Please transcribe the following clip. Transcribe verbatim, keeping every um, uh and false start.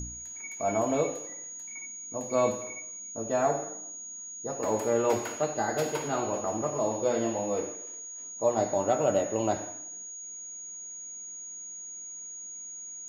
và nấu nước, nấu cơm, nấu cháo rất là ok luôn. Tất cả các chức năng hoạt động rất là ok nha mọi người. Con này còn rất là đẹp luôn này.